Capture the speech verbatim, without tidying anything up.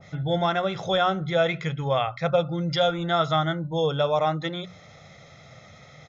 بۆ مانەوەی خۆیان دیاری کردووە کە بە گونجاوی نازانن بۆ لەوەڕاندنی